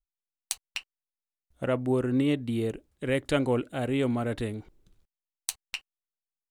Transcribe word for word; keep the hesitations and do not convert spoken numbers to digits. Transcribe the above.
Rabuor nie dier rectangle ariyo marateng